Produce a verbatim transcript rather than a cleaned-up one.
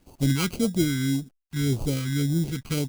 And what you'll do is uh, you'll use a calculator.